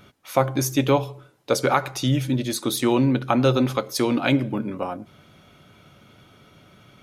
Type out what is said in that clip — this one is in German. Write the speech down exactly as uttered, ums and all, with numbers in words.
Fakt ist jedoch, dass wir aktiv in die Diskussionen mit anderen Fraktionen eingebunden waren.